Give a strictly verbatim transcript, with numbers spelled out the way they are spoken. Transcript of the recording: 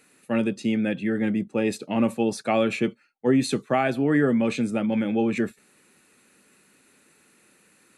front of the team that you're going to be placed on a full scholarship? Were you surprised? What were your emotions in that moment? What was your